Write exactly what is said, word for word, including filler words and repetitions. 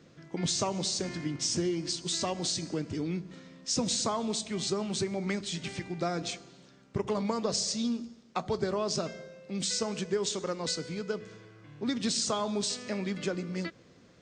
como o Salmo cento e vinte e seis, o Salmo cinquenta e um, são salmos que usamos em momentos de dificuldade, proclamando assim a poderosa unção de Deus sobre a nossa vida. O livro de Salmos é um livro de alimento.